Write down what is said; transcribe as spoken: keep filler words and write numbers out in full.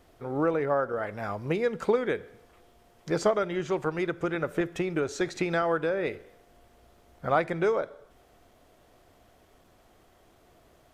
really hard right now, me included. It's not unusual for me to put in a fifteen to a sixteen hour day, and I can do it.